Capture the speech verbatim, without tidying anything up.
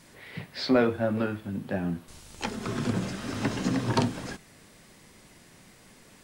Slow her movement down.